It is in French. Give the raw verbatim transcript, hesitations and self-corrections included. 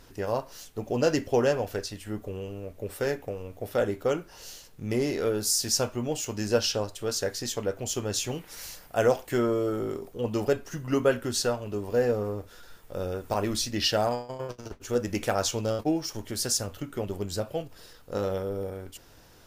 et cetera. Donc on a des problèmes en fait, si tu veux, qu'on qu'on fait, qu'on qu'on fait à l'école, mais euh, c'est simplement sur des achats, tu vois, c'est axé sur de la consommation, alors que on devrait être plus global que ça, on devrait euh, euh, parler aussi des charges, tu vois, des déclarations d'impôts, je trouve que ça c'est un truc qu'on devrait nous apprendre. Euh,